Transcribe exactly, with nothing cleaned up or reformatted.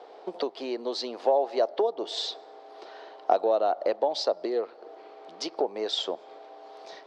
que nos envolve a todos. Agora, é bom saber de começo